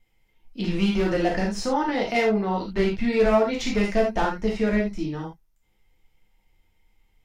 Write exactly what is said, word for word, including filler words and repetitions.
Il video della canzone è uno dei più ironici del cantante fiorentino.